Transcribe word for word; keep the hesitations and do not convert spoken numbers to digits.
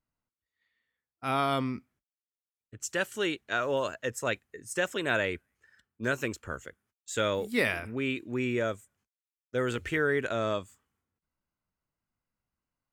Um, it's definitely uh, well, it's like it's definitely not a nothing's perfect. So yeah, we we have there was a period of